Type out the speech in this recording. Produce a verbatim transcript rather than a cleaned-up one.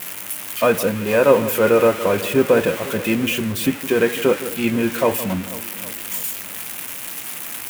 Als ein Lehrer und Förderer galt hierbei der akademische Musikdirektor Emil Kaufmann.